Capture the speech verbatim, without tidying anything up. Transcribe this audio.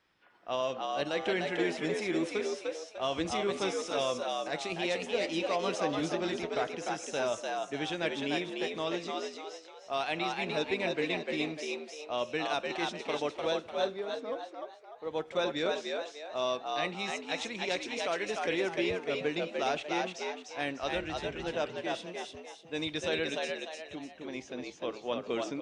Uh, I'd like to introduce Vinci Rufus. Uh, Vinci Rufus, um, actually he heads the e-commerce and usability practices uh, division at Neve Technologies. Uh, and he's been helping and building teams, uh, build applications for about twelve, twelve years now? For about twelve years. Uh, and he's actually, he actually started his career being, uh, building Flash games and other rich internet applications. Then he decided it's too, too many cents for one person.